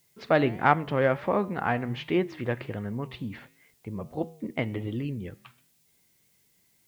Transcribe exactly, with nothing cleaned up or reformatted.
kurzweiligen Abenteuer folgen einem stets wiederkehrenden Motiv, dem abrupten Ende der Linie.